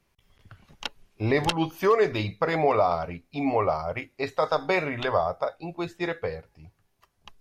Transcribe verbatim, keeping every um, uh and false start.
L'evoluzione dei premolari in molari è stata ben rilevata in questi reperti.